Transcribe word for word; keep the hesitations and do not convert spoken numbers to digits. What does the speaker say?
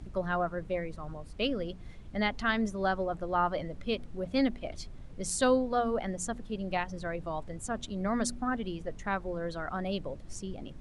however, varies almost daily, and at times the level of the lava in the pit within a pit is so low and the suffocating gases are evolved in such enormous quantities that travelers are unable to see anything.